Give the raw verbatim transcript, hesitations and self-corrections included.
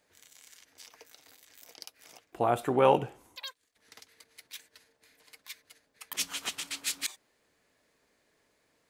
Plaster weld.